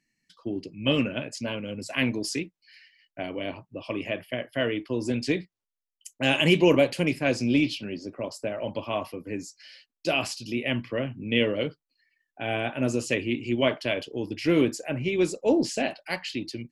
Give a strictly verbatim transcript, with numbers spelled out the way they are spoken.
called Mona. It's now known as Anglesey, uh, where the Holyhead fer ferry pulls into. Uh, and he brought about twenty thousand legionaries across there on behalf of his dastardly emperor, Nero. Uh, and as I say, he, he wiped out all the Druids, and he was all set actually to